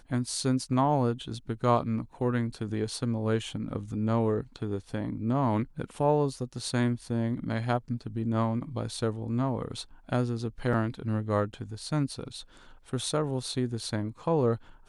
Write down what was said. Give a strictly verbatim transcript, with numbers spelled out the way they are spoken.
And since knowledge is begotten according to the assimilation of the knower to the thing known, it follows that the same thing may happen to be known by several knowers, as is apparent in regard to the senses. For several see the same color,